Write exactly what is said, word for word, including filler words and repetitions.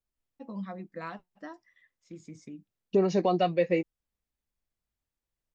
con Javi Plata. Sí, sí, sí. Yo no sé cuántas veces.